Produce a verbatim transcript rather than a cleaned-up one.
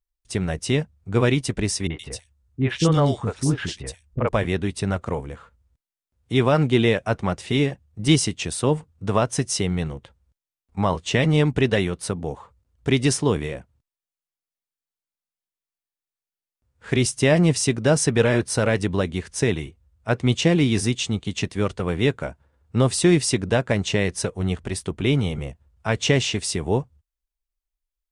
В темноте говорите при свете, и что на ухо слышите, проповедуйте на кровлях. Евангелие от Матфея, десять часов двадцать семь минут. Молчанием предается Бог. Предисловие. Христиане всегда собираются ради благих целей, отмечали язычники четвёртого века, но все и всегда кончается у них преступлениями, а чаще всего